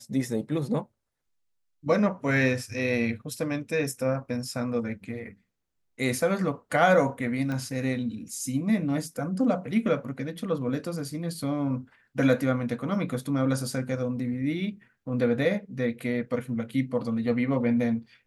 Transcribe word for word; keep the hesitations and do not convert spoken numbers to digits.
Disney Plus, ¿no? Bueno, pues eh, justamente estaba pensando de que, eh, ¿sabes lo caro que viene a ser el cine? No es tanto la película, porque de hecho los boletos de cine son relativamente económicos. Tú me hablas acerca de un D V D, un D V D, de que, por ejemplo, aquí por donde yo vivo venden